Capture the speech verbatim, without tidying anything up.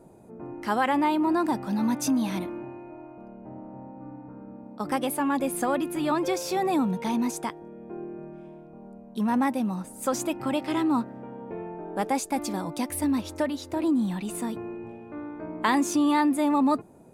変わらないものがこの町にある。おかげさまで創立よんじゅっしゅうねんを迎えました。今までも、そしてこれからも、私たちはお客様一人一人に寄り添い、安心安全をもっ